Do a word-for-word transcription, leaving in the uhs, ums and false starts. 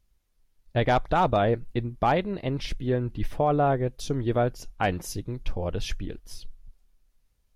Er gab dabei in beiden Endspielen die Vorlage zum jeweils einzigen Tor des Spiels.